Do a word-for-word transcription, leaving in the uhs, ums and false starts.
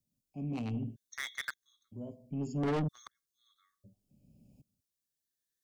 A man taking a photograph in a small body of water.